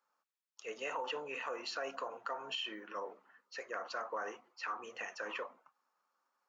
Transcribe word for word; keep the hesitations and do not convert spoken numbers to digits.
爺爺好鍾意去西貢金樹路食油炸鬼炒麵艇仔粥